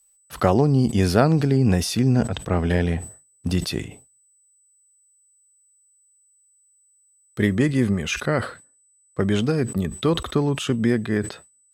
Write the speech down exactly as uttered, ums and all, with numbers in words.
В колонии из Англии насильно отправляли детей. При беге в мешках побеждает не тот, кто лучше бегает,